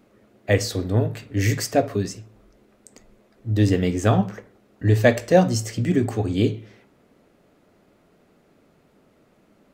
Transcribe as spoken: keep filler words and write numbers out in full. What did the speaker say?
Elles sont donc juxtaposées. Deuxième exemple, le facteur distribue le courrier